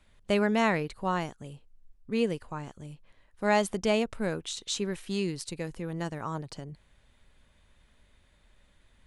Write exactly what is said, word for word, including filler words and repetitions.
They were married quietly, really quietly, for as the day approached, she refused to go through another Oniton.